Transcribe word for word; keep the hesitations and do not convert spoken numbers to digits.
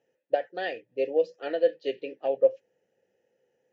That night there was another jetting out of